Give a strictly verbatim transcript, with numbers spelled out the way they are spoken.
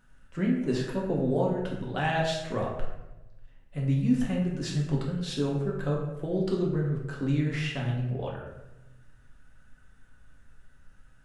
Drink this cup of water to the last drop. And the youth handed the simpleton a silver cup full to the brim of clear, shining water.